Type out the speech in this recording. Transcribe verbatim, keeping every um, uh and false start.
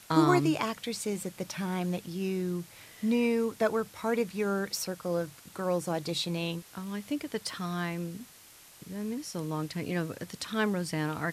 Who um, were the actresses at the time that you knew that were part of your circle of girls auditioning? Oh, I think at the time, I mean, this is a long time. You know, at the time, Rosanna Arquette